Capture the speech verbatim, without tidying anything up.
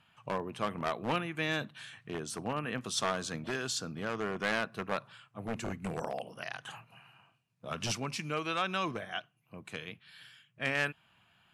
Or are we talking about one event? Is the one emphasizing this and the other that? But I'm going to ignore all of that. I just want you to know that I know that, okay? And